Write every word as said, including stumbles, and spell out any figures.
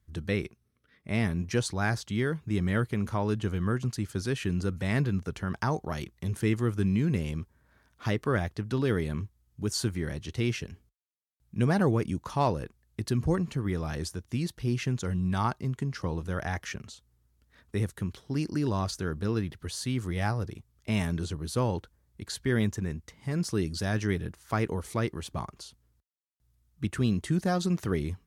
debate. And just last year, the American College of Emergency Physicians abandoned the term outright in favor of the new name, hyperactive delirium with severe agitation. No matter what you call it, it's important to realize that these patients are not in control of their actions. They have completely lost their ability to perceive reality and, as a result, experience an intensely exaggerated fight-or-flight response. Between two thousand three